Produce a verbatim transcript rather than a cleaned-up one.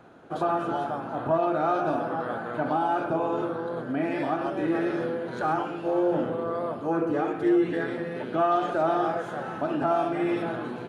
अपराध क्षमातो मे मंदिर शांगो दो त्यागी गाता बंधामी